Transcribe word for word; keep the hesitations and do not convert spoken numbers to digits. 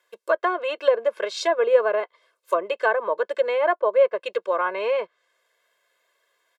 இப்பதான் வீட்ல இருந்து ஃப்ரெஷ்ஷா வெளியே வரேன். வண்டிக்கார முகத்துக்கு நேரா புகைய கக்கிட்டு போறானே.